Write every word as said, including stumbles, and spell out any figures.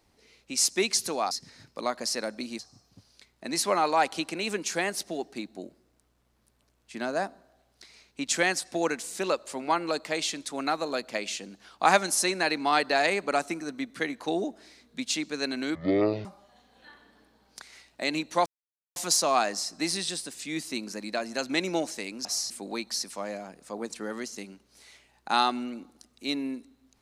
He speaks to us, but like I said, I'd be here. And this one I like. He can even transport people. Do you know that? He transported Philip from one location to another location. I haven't seen that in my day, but I think it'd be pretty cool. It'd be cheaper than an Uber. Yeah. And he prophesies. This is just a few things that he does. He does many more things for weeks if I uh, if I went through everything. Um, in